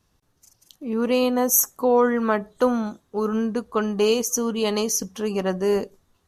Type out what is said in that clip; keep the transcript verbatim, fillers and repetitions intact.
Uranus கோள் மட்டும் உருண்டு கொண்டே சூரியனைச் சுற்றுகிறது.